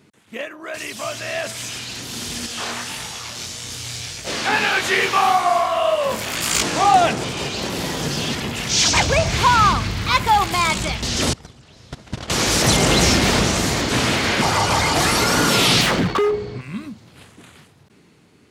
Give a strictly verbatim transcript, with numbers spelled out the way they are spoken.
Get ready for this! Energy ball! Run! Recall! Echo magic!